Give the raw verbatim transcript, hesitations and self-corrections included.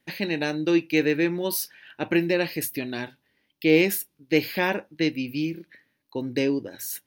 generando y que debemos aprender a gestionar, que es dejar de vivir con deudas,